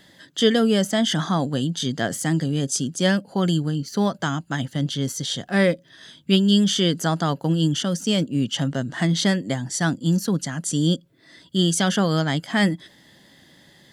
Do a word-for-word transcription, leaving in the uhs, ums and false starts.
至六月三十号为止的三个月期间，获利萎缩达 百分之四十二， 原因是遭到供应受限与成本攀升两项因素夹击。以销售额来看，